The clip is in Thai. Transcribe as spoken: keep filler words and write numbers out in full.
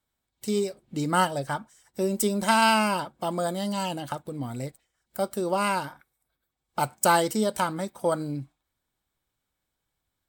ที่ดีมากเลยครับคือจริงๆถ้าประเมินง่ายๆนะครับคุณหมอเล็กก็คือว่าปัจจัยที่จะทำให้คน